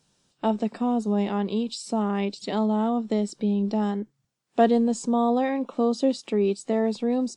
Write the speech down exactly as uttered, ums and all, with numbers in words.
of the causeway on each side, to allow of this being done. But in the smaller and closer streets there is room